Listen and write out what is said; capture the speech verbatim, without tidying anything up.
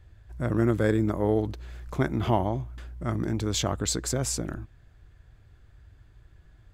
uh, renovating the old Clinton Hall um, into the Shocker Success Center.